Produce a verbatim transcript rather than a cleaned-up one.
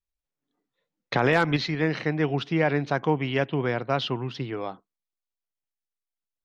Kalean bizi den jende guztiarentzako bilatu behar da soluzioa.